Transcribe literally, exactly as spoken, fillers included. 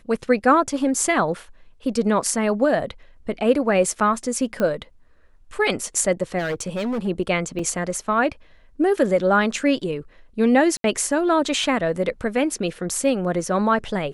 With regard to himself, he did not say a word, but ate away as fast as he could. "Prince," said the fairy to him when he began to be satisfied, "move a little, I entreat you. Your nose makes so large a shadow that it prevents me from seeing what is on my plate."